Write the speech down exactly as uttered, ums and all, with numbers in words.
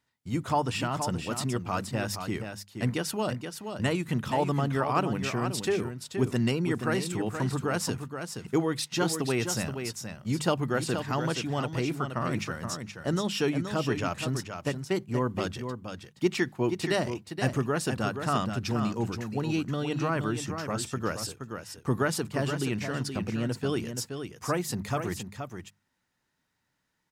You call the shots on what's in your podcast queue. And guess what? Guess what? Now you can call them on your auto insurance too with the Name Your Price tool from Progressive. It works just the way it sounds. You tell Progressive how much you want to pay for car insurance, and they'll show you coverage options that fit your budget. Get your quote today at Progressive dot com to join the over twenty-eight million drivers who trust Progressive. Progressive Casualty Insurance Company and Affiliates. Price and coverage.